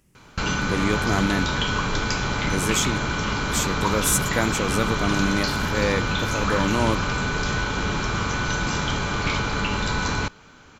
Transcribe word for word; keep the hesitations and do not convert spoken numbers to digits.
בלהיות מאמן. וזה ש... שאתה יודע, שחקן שעוזב אותנו נניח כל כך הרבה עונות,